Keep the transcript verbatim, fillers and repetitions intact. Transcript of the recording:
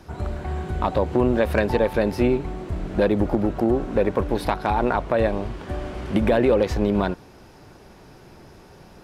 ataupun referensi-referensi dari buku-buku, dari perpustakaan apa yang digali oleh seniman.